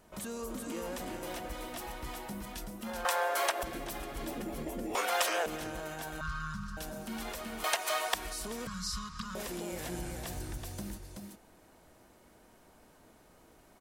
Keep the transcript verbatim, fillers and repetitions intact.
Sudah